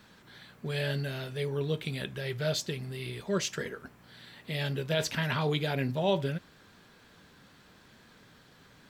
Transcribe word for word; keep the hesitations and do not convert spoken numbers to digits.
when uh, they were looking at divesting the horse trader. And that's kind of how we got involved in it.